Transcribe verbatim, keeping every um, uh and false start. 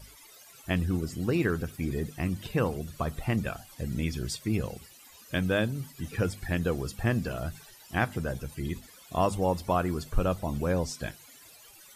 and who was later defeated and killed by Penda at Mazer's Field. And then, because Penda was Penda, after that defeat, Oswald's body was put up on Whalestone.